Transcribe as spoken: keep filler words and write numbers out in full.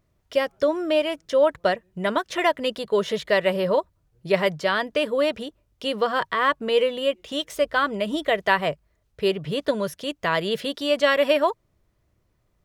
क्या तुम मेरे चोट पर नमक छिड़कने की कोशिश कर रहे हो, यह जानते हुए भी कि वह ऐप मेरे लिए ठीक से काम नहीं करता है, फिर भी तुम उसकी तारीफ ही किए जा रहे हो?